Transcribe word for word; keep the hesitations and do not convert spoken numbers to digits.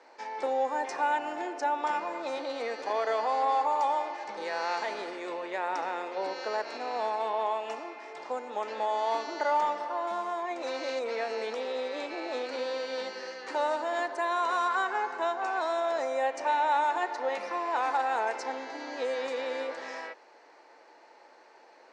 ตัวฉันจะไม่ขอร้องอย่าให้อยู่อย่างอกกลัดน้องทนหม่นหมองร้องไห้อย่างนี้เธอจ้าเธออย่าช้าช่วยข้าฉันที